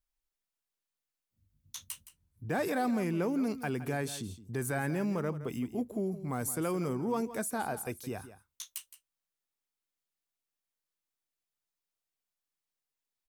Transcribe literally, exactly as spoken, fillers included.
Da'ira mai launin algashi da zanen murabba'i uku masu launin ruwan ƙasa a tsakiya.